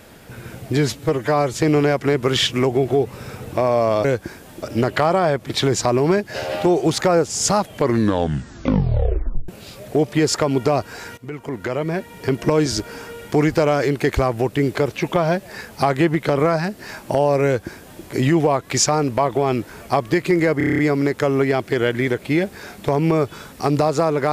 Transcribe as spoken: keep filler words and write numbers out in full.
जिस प्रकार से इन्होंने अपने वरिष्ठ लोगों को आ, नकारा है पिछले सालों में, तो उसका साफ परिणाम ओपीएस का मुद्दा बिल्कुल गर्म है। एम्प्लॉयज़ पूरी तरह इनके खिलाफ वोटिंग कर चुका है, आगे भी कर रहा है। और युवा, किसान, बागवान, आप देखेंगे अभी हमने कल यहाँ पे रैली रखी है, तो हम अंदाज़ा लगा